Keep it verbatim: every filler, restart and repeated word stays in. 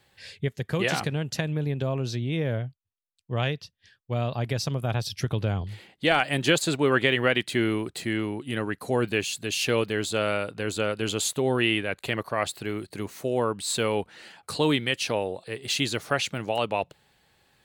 If the coaches yeah. can earn ten million dollars a year, right? Well, I guess some of that has to trickle down. Yeah, and just as we were getting ready to to you know record this this show, there's a there's a there's a story that came across through through Forbes. So Chloe Mitchell, she's a freshman volleyball